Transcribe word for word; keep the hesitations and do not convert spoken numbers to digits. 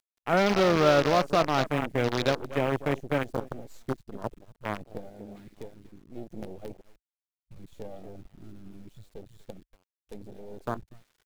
I remember uh, the last time I think uh, we dealt with jellyfish, we very sort of scooped them up, like, uh, like, um, moved them away, which, uh, um, just, uh, just kind of things that all the time.